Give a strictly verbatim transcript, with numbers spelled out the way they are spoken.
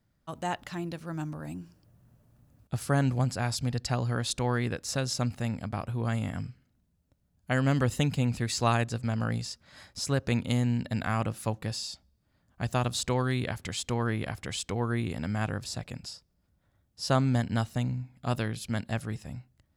that kind of remembering. A friend once asked me to tell her a story that says something about who I am. I remember thinking through slides of memories, slipping in and out of focus. I thought of story after story after story in a matter of seconds. Some meant nothing, others meant everything.